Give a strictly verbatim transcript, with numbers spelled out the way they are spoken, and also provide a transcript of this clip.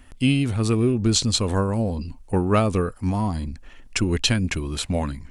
Eve has a little business of her own, or rather mine, to attend to this morning.